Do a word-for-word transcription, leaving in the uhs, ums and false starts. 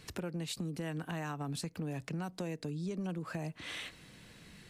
pro dnešní den a já vám řeknu, jak na to je to jednoduché.